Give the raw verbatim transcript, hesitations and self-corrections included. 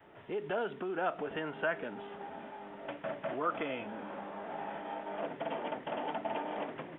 It does boot up within seconds. Working.